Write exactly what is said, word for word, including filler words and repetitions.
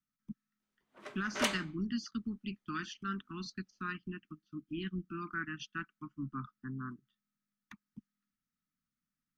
Klasse der Bundesrepublik Deutschland ausgezeichnet und zum Ehrenbürger der Stadt Offenbach ernannt.